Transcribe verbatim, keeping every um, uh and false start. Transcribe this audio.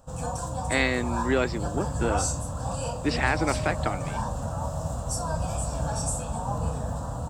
and realizing, what the, this has an effect on me.